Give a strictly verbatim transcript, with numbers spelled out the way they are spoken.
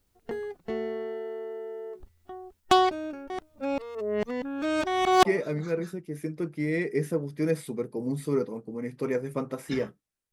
Que a mí me da risa que siento que esa cuestión es súper común, sobre todo como en historias de fantasía.